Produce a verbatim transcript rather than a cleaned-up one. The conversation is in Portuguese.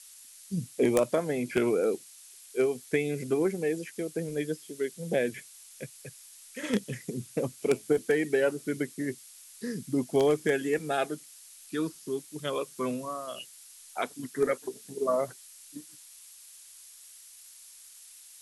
Exatamente. Eu, eu, eu tenho uns dois meses que eu terminei de assistir Breaking Bad. Então, pra você ter ideia do, do, que, do quão assim, alienado que eu sou com relação à, à cultura popular.